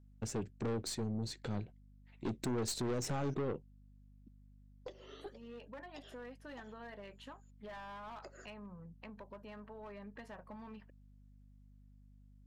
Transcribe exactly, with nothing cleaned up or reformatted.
hacer producción musical. ¿Y tú estudias algo? Y, bueno, yo estoy estudiando Derecho. Ya en, en poco tiempo voy a empezar como mis